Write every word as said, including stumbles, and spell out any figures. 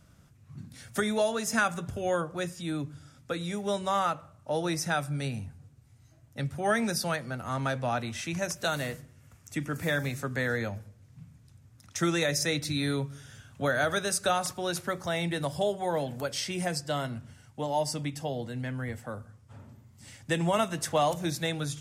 For you always have the poor with you, but you will not always have me. In pouring this ointment on my body, she has done it to prepare me for burial. Truly I say to you, wherever this gospel is proclaimed in the whole world, what she has done will also be told in memory of her. Then one of the twelve, whose name was